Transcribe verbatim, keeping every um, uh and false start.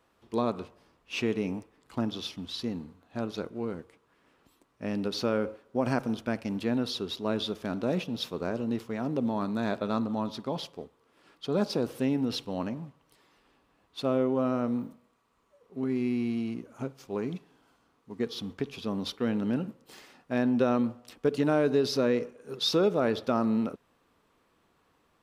blood shedding cleanses from sin. How does that work? And so what happens back in Genesis lays the foundations for that, and if we undermine that, it undermines the gospel. So that's our theme this morning. So um, we hopefully will get some pictures on the screen in a minute. And um, but you know, there's a surveys done